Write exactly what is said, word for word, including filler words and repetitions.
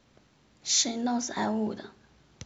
谁弄死爱物的？